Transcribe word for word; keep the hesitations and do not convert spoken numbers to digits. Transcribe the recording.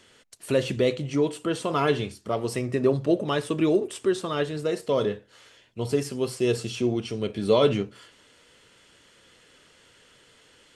flashback de outros personagens, pra você entender um pouco mais sobre outros personagens da história. Não sei se você assistiu o último episódio.